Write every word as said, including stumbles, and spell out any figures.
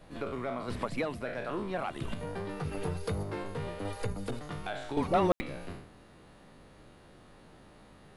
de programes especials de Catalunya Ràdio. Escoltant la